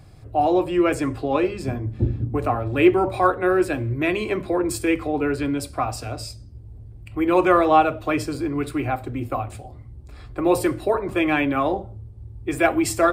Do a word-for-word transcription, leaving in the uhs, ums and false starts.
All of you as employees and with our labor partners and many important stakeholders in this process, we know there are a lot of places in which we have to be thoughtful. The most important thing I know is that we start